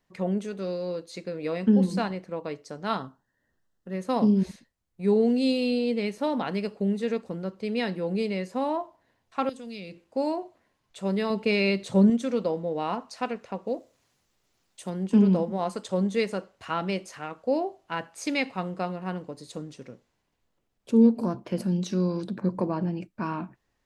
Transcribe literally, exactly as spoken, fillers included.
경주도 지금 여행 코스 음, 안에 들어가 있잖아. 그래서 음, 용인에서 만약에 공주를 건너뛰면 용인에서 하루 종일 있고 저녁에 전주로 넘어와 차를 타고 전주로 음. 넘어와서 전주에서 밤에 자고 아침에 관광을 하는 거지 전주를. 좋을 것 같아. 전주도 볼 거 많으니까.